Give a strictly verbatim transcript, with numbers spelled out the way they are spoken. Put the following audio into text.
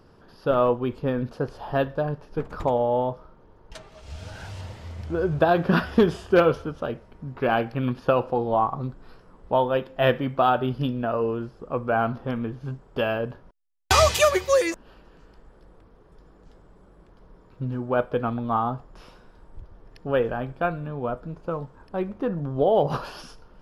So we can just head back to the call. That guy is still just like dragging himself along while like everybody he knows around him is dead. Don't kill me, please! New weapon unlocked. Wait, I got a new weapon, so I did walls.